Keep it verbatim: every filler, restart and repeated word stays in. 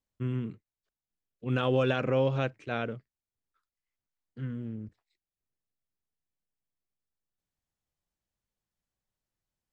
Mm, una bola roja, claro. Mm,